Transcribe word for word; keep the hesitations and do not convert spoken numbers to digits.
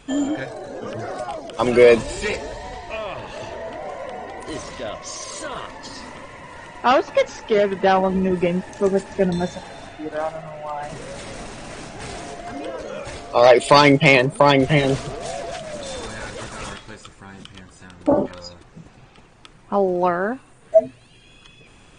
Okay. I'm good. Oh, this stuff sucks. I always get scared to download new games because it's gonna mess up the computer. I don't know why. Alright, frying pan, frying pan. Oh yeah, I forgot to replace the frying pan sound with, uh... Hello?